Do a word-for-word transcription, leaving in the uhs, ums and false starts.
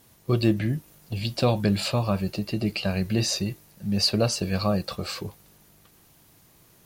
Au début, Vitor Belfort avait été déclaré blessé, mais cela s'avéra être faux.